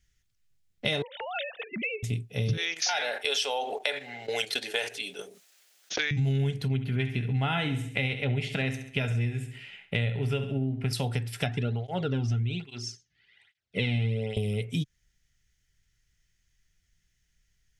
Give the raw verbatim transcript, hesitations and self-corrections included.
É, é. Sim, cara, sim. Eu jogo, é muito divertido. Sim. Muito, muito divertido. Mas é, é um estresse, porque às vezes é, os, o pessoal quer ficar tirando onda, né? Os amigos. É, e